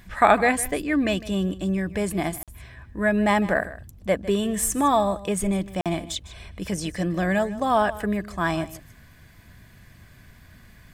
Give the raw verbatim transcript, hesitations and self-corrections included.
progress that you're making in your business, remember that being small is an advantage because you can learn a lot from your clients